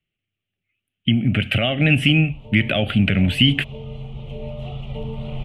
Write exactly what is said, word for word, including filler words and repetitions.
Im übertragenen Sinn wird auch in der Musik